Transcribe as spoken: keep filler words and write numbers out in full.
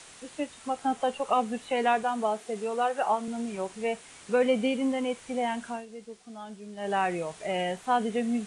Dışarı çıkmaktan hatta çok absürt şeylerden bahsediyorlar ve anlamı yok ve böyle derinden etkileyen, kalbe dokunan cümleler yok. Ee, sadece müzik